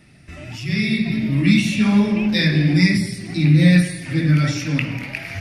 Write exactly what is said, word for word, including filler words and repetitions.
Jade Richo and Miss Ines Veneracion.